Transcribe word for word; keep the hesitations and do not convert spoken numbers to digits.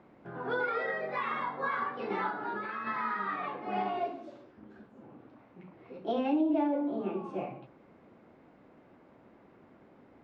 Who's that walking over my bridge? Annie don't answer.